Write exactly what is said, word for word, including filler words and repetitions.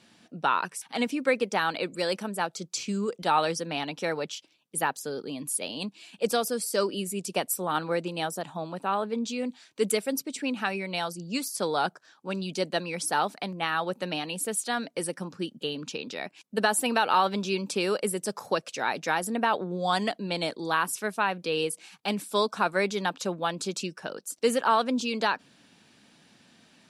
box. And if you break it down, it really comes out to two dollars a manicure, which is absolutely insane. It's also so easy to get salon-worthy nails at home with Olive and June. The difference between how your nails used to look when you did them yourself and now with the Mani system is a complete game changer. The best thing about Olive and June, too, is it's a quick dry. Dries in about one minute, lasts for five days, and full coverage in up to one to two coats. Visit olive and june dot com.